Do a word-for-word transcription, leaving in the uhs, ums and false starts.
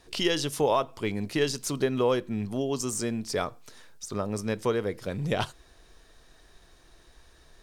Kirche vor Ort bringen, Kirche zu den Leuten, wo sie sind, ja. Solange sie nicht vor dir wegrennen, ja.